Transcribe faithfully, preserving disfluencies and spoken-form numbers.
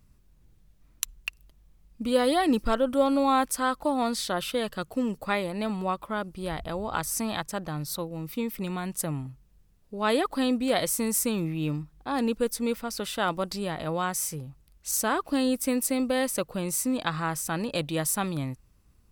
Beaeɛ a nipa dodoɔ no ata akɔ hɔ nsrahwɛ kakum kwaeɛ ne mmoa korabea a ɛwɔ Asen Atadanso wɔ Mfimfini mantam. Wɔayɛ kwan bi a ɛsensɛn wiem a nipa tumi fa so hwɛ abɔde a ɛwɔ ase. Saa kwan yi tenten bɛyɛ sɛ kwansini ahasa ne aduasa mmiɛnsa.